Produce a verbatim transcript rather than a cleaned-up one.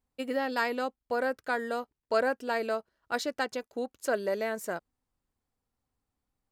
एकदां लायलो परत काडलो परत लायलो अशें ताचें खूब चल्लेलें आसा.